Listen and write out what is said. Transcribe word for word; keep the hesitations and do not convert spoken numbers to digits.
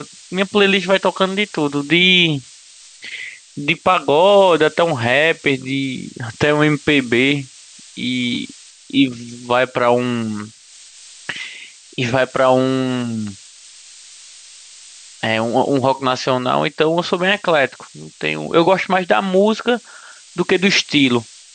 minha playlist vai tocando de tudo, de de pagode até um rapper, de até um M P B e e vai para um e vai para um é um, um rock nacional. Então eu sou bem eclético. Eu tenho, eu gosto mais da música do que do estilo.